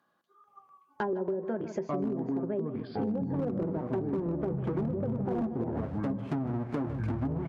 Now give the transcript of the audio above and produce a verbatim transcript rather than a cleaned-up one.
Al laboratori s'assimila servei si no se li atorga personalitat jurídica diferenciada.